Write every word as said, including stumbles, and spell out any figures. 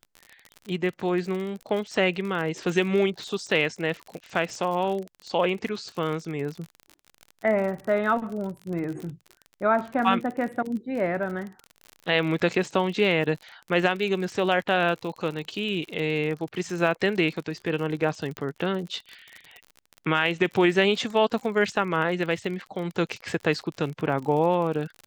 e depois não consegue mais fazer muito sucesso, né? Fico- Faz só, só entre os fãs mesmo. É, tem alguns mesmo. Eu acho que é Ah, muita questão de era, né? É muita questão de era. Mas, amiga, meu celular tá tocando aqui, é, eu vou precisar atender, que eu tô esperando uma ligação importante. Mas depois a gente volta a conversar mais, aí vai você me conta o que que você tá escutando por agora.